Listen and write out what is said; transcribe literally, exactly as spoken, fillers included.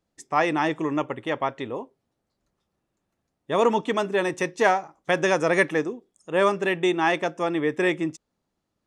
స్థాయి నాయకులు ఉన్నప్పటికీ ఆ పార్టీలో ఎవరు ముఖ్యమంత్రి అనే చర్చ పెద్దగా జరగట్లేదు. రేవంత్ రెడ్డి నాయకత్వాన్ని వ్యతిరేకించి